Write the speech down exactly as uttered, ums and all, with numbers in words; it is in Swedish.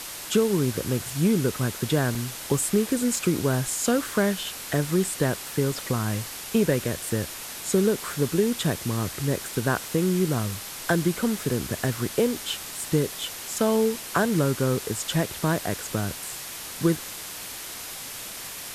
Jewelry that makes you look like the gem, or sneakers and streetwear so fresh, every step feels fly. eBay gets it. So look for the blue check mark next to that thing you love and be confident that every inch, stitch, sole and logo is checked by experts. With